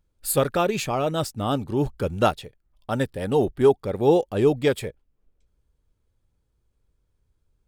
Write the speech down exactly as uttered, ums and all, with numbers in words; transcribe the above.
સરકારી શાળાના સ્નાનગૃહ ગંદા છે અને તેનો ઉપયોગ કરવો અયોગ્ય છે.